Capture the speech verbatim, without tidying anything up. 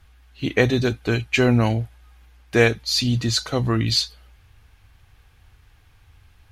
He edited the journal "Dead Sea Discoveries".